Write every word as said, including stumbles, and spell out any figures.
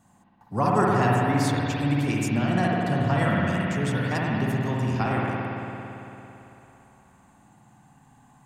Robert Half research indicates nine out of ten hiring managers are having difficulty hiring.